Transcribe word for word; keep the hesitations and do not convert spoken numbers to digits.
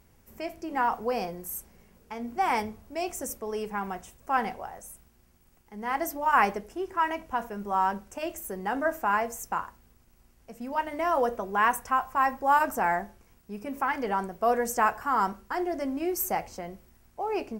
fifty knot winds, and then makes us believe how much fun it was. And that is why the Peconic Puffin blog takes the number five spot. If you want to know what the last top five blogs are, you can find it on the boaters dot com under the news section, or you can